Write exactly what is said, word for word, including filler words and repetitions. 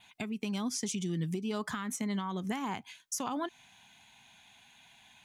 everything else that you do in the video content and all of that. So I want